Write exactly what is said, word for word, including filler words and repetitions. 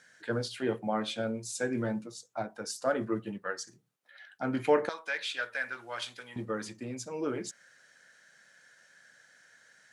chemistry of Martian sediments at the Stony Brook University. And before Caltech, she attended Washington University in Saint Louis.